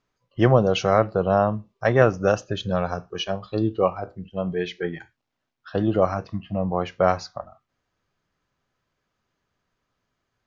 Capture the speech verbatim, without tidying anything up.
یه مادر شوهر دارم، اگه از دستش ناراحت باشم خیلی راحت میتونم بهش بگم. خیلی راحت میتونم باهاش بحث کنم.